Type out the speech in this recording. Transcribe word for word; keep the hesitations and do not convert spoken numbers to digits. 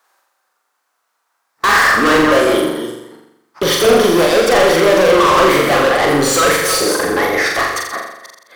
Ach, mein Berlin, ich denke, je älter ich werde, immer häufiger mit einem Seufzen an meine Stadt.